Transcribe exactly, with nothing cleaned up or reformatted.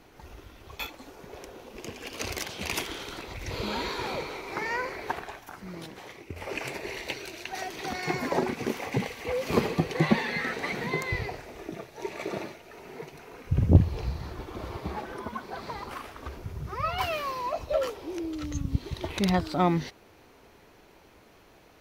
She has um